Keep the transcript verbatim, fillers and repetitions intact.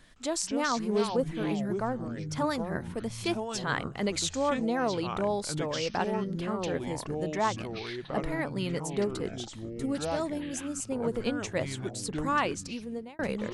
Just now he was with her in her garden, telling her for the fifth time an extraordinarily dull story about an encounter of his with the dragon, apparently in its dotage, to which Belvane was listening with an interest which surprised even the narrator.